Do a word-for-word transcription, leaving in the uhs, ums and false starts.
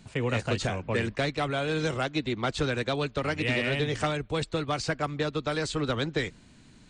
figura está hecho, del que hay que hablar es de Rakitic, macho, desde que ha vuelto Rakitic, que no tenéis que haber puesto, el Barça ha cambiado total y absolutamente.